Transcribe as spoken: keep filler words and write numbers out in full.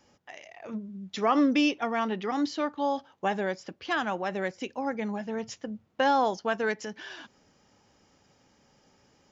drum beat around a drum circle, whether it's the piano, whether it's the organ, whether it's the bells, whether it's a